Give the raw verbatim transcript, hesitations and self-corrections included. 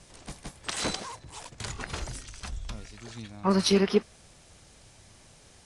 Alta tiro aqui.